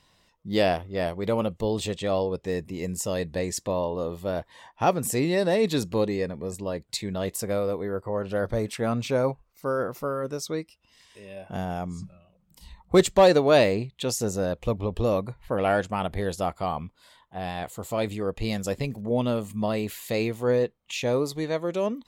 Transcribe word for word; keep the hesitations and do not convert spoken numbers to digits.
Yeah, yeah. We don't want to bullshit y'all with the, the inside baseball of uh, haven't seen you in ages, buddy. And it was like two nights ago that we recorded our Patreon show for, for this week. Yeah. Um, so. Which, by the way, just as a plug, plug, plug for large man appears dot com, uh, for Five Europeans, I think one of my favorite shows we've ever done.